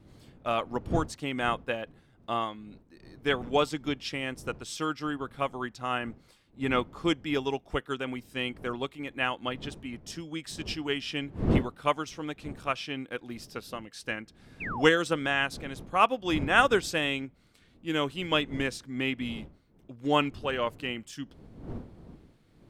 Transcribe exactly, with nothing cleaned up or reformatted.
uh, reports came out that um, there was a good chance that the surgery recovery time, you know, could be a little quicker than we think. They're looking at now it might just be a two-week situation. He recovers from the concussion, at least to some extent, wears a mask, and is probably, now they're saying, you know, he might miss maybe one playoff game, two